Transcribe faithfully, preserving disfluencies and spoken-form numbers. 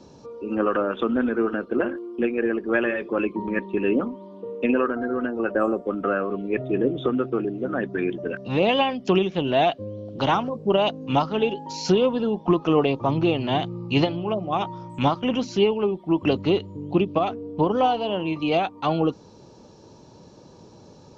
எங்களோட சொந்த நிறுவனத்துல இளைஞர்களுக்கு வேலை வாய்ப்பு அளிக்கும் முயற்சியிலையும் எங்களோட நிறுவனங்களை டெவலப் பண்ற ஒரு முயற்சியிலையும் சொந்த தொழில நான் இப்ப இருக்கிறேன். வேளாண் தொழில்கள்ல கிராமப்புற மகளிர் சுய உதவி குழுக்களுடைய பங்கு என்ன? இதன் மூலமா மகளிர் சுய உதவி குழுக்களுக்கு குறிப்பா பொருளாதார ரீதியா அவங்களுக்கு